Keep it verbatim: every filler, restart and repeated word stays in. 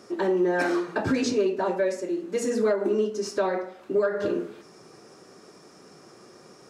and um, appreciate diversity. This is where we need to start working.